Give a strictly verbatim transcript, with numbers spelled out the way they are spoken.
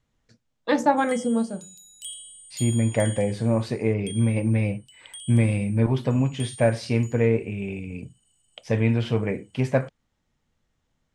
Está buenísimo eso. Sí, me encanta eso, no sé, eh, me, me, me, me gusta mucho estar siempre eh, sabiendo sobre qué está